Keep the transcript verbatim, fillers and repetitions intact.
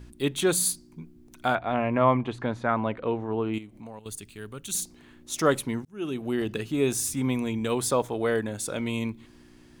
it just, I, I know I'm just going to sound like overly moralistic here, but just strikes me really weird that he has seemingly no self-awareness. I mean,